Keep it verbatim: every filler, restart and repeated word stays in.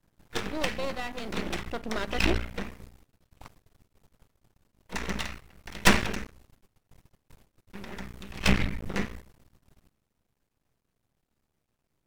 go ɓeyda hen totuma tati